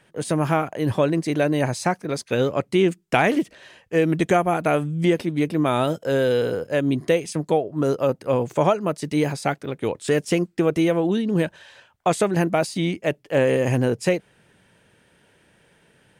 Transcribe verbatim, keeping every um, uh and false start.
som har en holdning til et eller andet, jeg har sagt eller skrevet, og det er dejligt, øh, men det gør bare, at der er virkelig, virkelig meget øh, af min dag, som går med at, at forholde mig til det, jeg har sagt eller gjort. Så jeg tænkte, det var det, jeg var ude i nu her. Og så vil han bare sige, at øh, han havde talt.